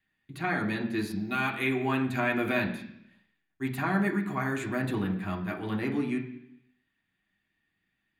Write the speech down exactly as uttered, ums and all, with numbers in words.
Retirement is not a one time event. Retirement requires rental income that will enable you